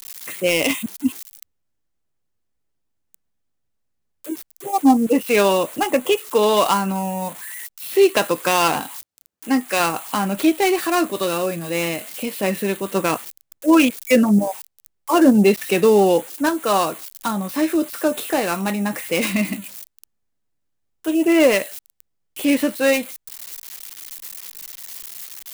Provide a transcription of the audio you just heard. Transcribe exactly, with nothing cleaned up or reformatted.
でうん、そうなんですよ。なんか結構あの、Suica とか、なんかあの携帯で払うことが多いので、決済することが多いってのもあるんですけど、なんかあの財布を使う機会があんまりなくて。それで、警察い